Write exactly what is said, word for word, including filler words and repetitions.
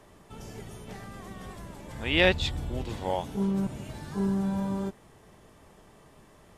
No jedź, kurwo.